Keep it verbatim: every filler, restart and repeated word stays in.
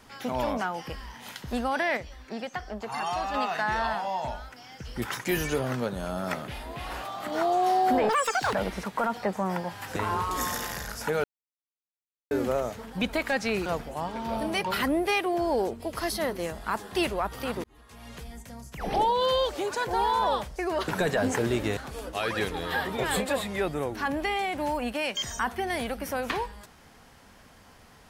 부쪽 어. 나오게. 이거를 이게 딱 이제 받쳐주니까. 아, 이게 두께 조절하는 거 아니야. 오. 근데 이렇게 젓가락 대고 하는 거. 네. 세가 밑에까지 가고. 아, 근데 반대로 꼭 하셔야 돼요. 앞뒤로, 앞뒤로. 오, 괜찮다. 오, 이거 뭐. 끝까지 안 썰리게. 아이디어네. 어, 진짜 신기하더라고. 반대로 이게 앞에는 이렇게 썰고